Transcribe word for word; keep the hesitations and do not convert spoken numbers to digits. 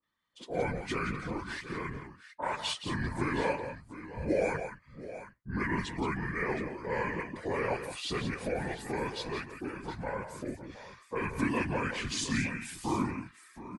On Jacob Aston Villa won. Middlesbrough nil, uh, the playoff semi-final first leg for Villa Manchester City through.